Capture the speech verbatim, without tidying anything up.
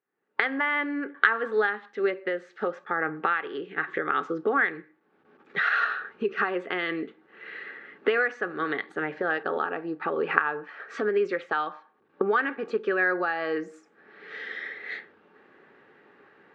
And then I was left with this postpartum body after Miles was born. You guys, and there were some moments, and I feel like a lot of you probably have some of these yourself. One in particular was